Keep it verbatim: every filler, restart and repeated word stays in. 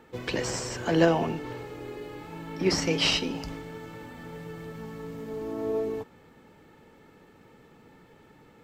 Plus, alone. You say she.